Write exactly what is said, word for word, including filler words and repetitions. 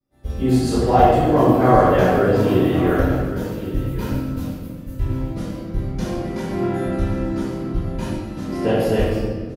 Use the supply two prong power adapter as needed here. Step six.